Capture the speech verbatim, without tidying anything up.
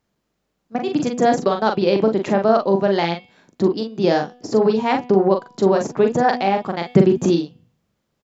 many visitors will not be able to travel overland to India so we have to work towards greater air connectivity